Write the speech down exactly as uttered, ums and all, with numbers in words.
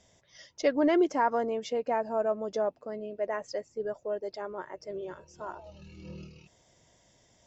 چگونه می‌توانیم شرکت‌ها را مجاب کنیم به دسترسی به خرد جماعت میانسال؟